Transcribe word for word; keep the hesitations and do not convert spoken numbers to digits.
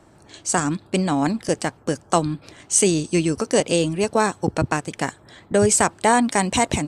สามเป็นหนอนเกิดจากเปลือกตมสี่อยู่ๆก็เกิดเองเรียกว่าอุปปาติกะโดยศัพท์ด้านการแพทย์แผน